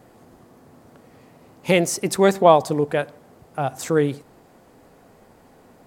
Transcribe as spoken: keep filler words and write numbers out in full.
Hence, it's worthwhile to look at uh, three